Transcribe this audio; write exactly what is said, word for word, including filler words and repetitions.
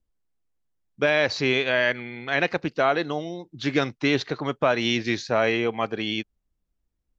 Beh, sì, è, è una capitale non gigantesca come Parigi, sai, o Madrid,